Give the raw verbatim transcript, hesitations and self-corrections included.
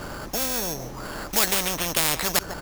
โอ้บทเรียนจริงๆแกคือแบบ